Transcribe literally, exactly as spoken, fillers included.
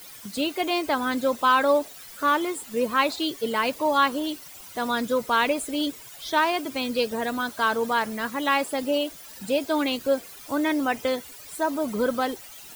जेकॾहिं तव्हांजो पाड़ो ख़ालिस रिहाइशी इलाइक़ो आहे, तव्हांजो पाड़ेसरी शायदि पंहिंजे घर मां कारोबार न हलाए सघे, जेतोणीकि उन्हनि वटि सभु घुरिबल